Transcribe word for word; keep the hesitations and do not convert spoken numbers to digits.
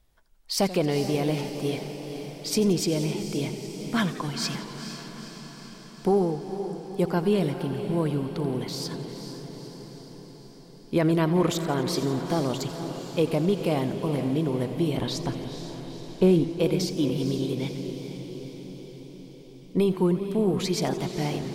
Säkenöiviä lehtiä, sinisiä lehtiä, valkoisia. Puu, joka vieläkin huojuu tuulessa. Ja minä murskaan sinun talosi, eikä mikään ole minulle vierasta, ei edes inhimillinen. Niin kuin puu sisältäpäin,